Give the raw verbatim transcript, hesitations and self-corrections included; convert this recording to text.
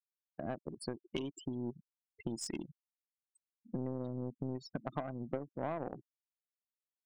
that, but it says AT P C. Meaning we can use it on both models.